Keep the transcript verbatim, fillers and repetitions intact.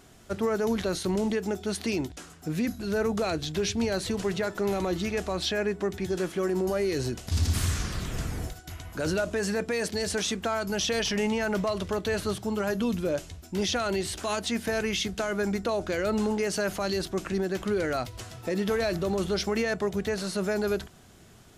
Temperaturat e ulta sëmundjet në këtë stin. V I P dhe Rrugaç, dëshmia si u përgjak kënga magjike pas sherrit për pikët e Flori Mumajezit. Gazeta pesëdhjetë e pesë, nesër shqiptarët në shesh, rinia në ballë të protestës kundër hajdutëve. Nishani, Spaçi, ferri shqiptarëve mbi tokë, rënd mungesa e faljes për krimet e kryera. Editorial, domosdoshmëria e përkujtesës së vendeve të